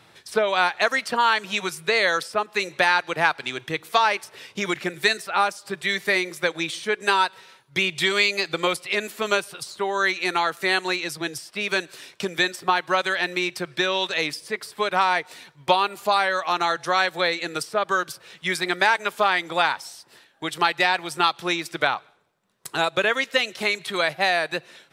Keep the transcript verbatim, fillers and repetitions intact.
So uh, every time he was there, something bad would happen. He would pick fights. He would convince us to do things that we should not be doing. The most infamous story in our family is when Stephen convinced my brother and me to build a six-foot-high bonfire on our driveway in the suburbs using a magnifying glass, which my dad was not pleased about. Uh, but everything came to a head